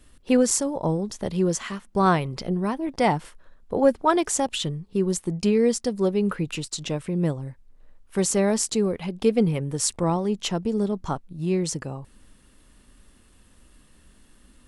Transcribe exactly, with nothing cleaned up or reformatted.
He was so old that he was half blind and rather deaf, but with one exception, he was the dearest of living creatures to Geoffrey Miller, for Sarah Stuart had given him the sprawly, chubby little pup years ago.